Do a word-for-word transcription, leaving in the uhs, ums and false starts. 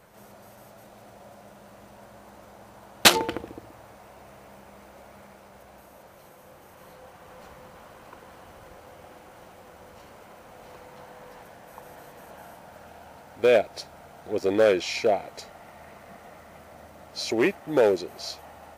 That was a nice shot. Sweet Moses.